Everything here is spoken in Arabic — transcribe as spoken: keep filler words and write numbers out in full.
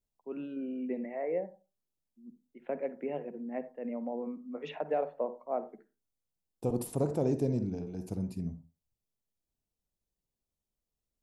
كل نهاية يفاجئك بيها غير النهاية التانية، وما مفيش حد يعرف يتوقعها على فكرة. طب اتفرجت على ايه تاني ل- لتارانتينو؟